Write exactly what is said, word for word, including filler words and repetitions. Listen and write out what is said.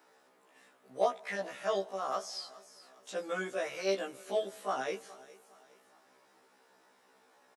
What can help us to move ahead in full faith